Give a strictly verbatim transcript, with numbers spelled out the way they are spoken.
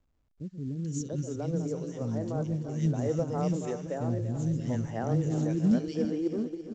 Denn solange wir unsere Heimat und Leibe haben, wir fern vom Herrn in der Fremde leben,